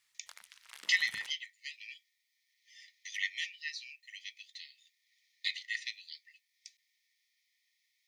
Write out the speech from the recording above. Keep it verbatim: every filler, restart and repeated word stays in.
Quel est l'avis du Gouvernement? Pour les mêmes raisons que le rapporteur. Avis défavorable.